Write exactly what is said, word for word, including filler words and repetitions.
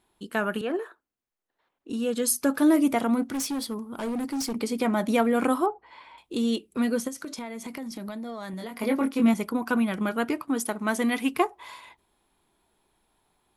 y Gabriela. Y ellos tocan la guitarra muy precioso. Hay una canción que se llama Diablo Rojo y me gusta escuchar esa canción cuando ando en la calle porque me hace como caminar más rápido, como estar más enérgica.